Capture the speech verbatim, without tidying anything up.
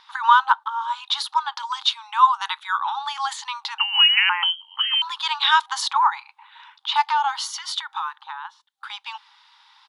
Everyone, I just wanted to let you know that if you're only listening to the... only getting half the story. Check out our sister podcast, Creeping...